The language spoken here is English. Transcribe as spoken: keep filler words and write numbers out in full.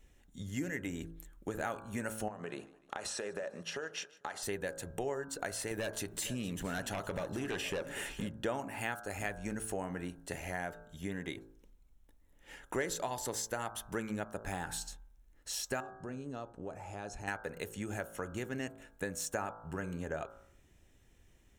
unity without uniformity. I say that in church. I say that to boards. I say that to teams when I talk about leadership. You don't have to have uniformity to have unity. Grace also stops bringing up the past. Stop bringing up what has happened. If you have forgiven it, then stop bringing it up.